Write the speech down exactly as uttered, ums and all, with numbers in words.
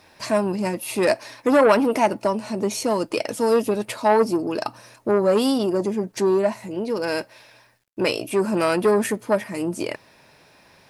看不下去，而且我完全 get 不到他的笑点，所以我就觉得超级无聊。我唯一一个就是追了很久的美剧，可能就是《破产姐》。